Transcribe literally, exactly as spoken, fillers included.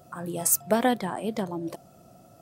alias Baradae dalam